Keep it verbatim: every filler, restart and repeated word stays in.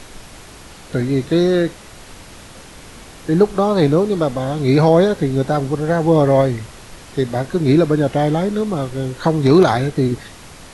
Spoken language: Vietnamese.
Tại vì cái cái lúc đó thì nếu như mà bà nghỉ hôi á, thì người ta cũng ra vừa rồi, thì bà cứ nghĩ là bên nhà trai lấy, nếu mà không giữ lại thì